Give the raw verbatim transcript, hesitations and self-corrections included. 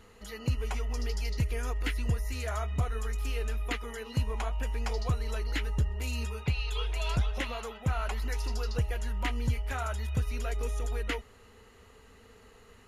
Geneva, your women get dick in her pussy when see her. I bought her a kid and fuck her and leave her. My pimpin' go wally like leave it to Beaver. Whole lot of wild, next to it like I just bought me a car. This pussy like go so it don't